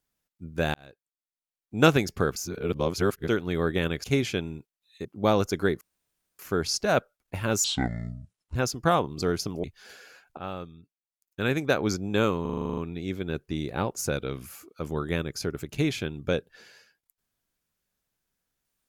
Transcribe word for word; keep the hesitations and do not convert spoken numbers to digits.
that nothing's perfect above surface. Certainly organification, it, while it's a great first step, has some has some problems or some um and I think that was known even at the outset of of organic certification. But